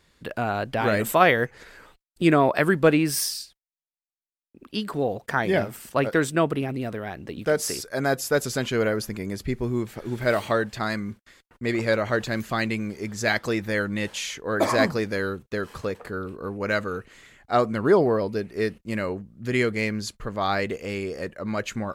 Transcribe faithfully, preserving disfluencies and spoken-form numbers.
uh, die right. in a fire, you know, everybody's equal, kind yeah. of. Like, uh, there's nobody on the other end that you that's, can see. And that's that's essentially what I was thinking, is people who've who've had a hard time, maybe had a hard time finding exactly their niche or exactly their, their clique or, or whatever. Out in the real world, it, it you know, video games provide a, a much more